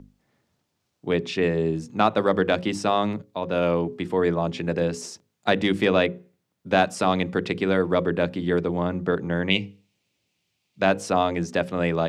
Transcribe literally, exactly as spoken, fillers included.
which is not the Rubber Ducky song, although before we launch into this, I do feel like that song in particular, Rubber Ducky, You're the One, Bert and Ernie, that song is definitely like